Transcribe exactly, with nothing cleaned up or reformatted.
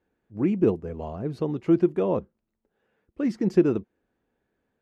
rebuild their lives on the truth of God. Please consider the